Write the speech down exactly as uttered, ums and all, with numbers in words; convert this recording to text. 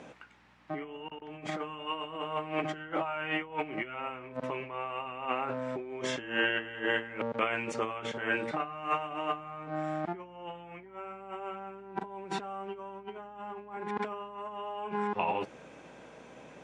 永生之爱永远丰满，福是恩泽深长，永远梦想永远完成。好。